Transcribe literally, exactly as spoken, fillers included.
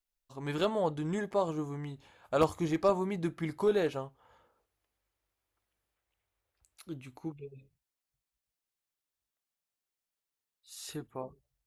Mais vraiment, de nulle part je vomis. Alors que j'ai pas vomi depuis le collège, hein. Et du coup, ben, je sais pas.